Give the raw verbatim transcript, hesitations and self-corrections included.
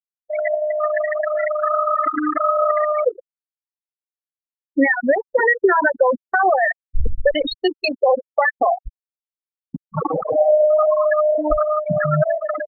Now this one is not a gold color, but it should be gold sparkle.